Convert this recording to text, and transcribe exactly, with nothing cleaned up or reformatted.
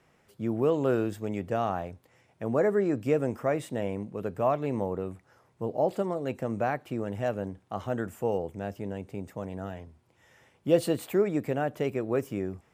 You will lose when you die, and whatever you give in Christ's name with a godly motive will ultimately come back to you in heaven a hundredfold, Matthew nineteen twenty-nine. Yes, it's true you cannot take it with you,